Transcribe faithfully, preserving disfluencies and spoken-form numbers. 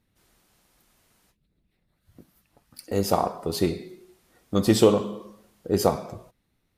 Esatto, sì. Non si sono... Esatto.